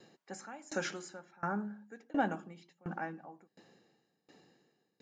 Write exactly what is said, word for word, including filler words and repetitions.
Das Reißverschlussverfahren wird immer noch nicht von allen Autos.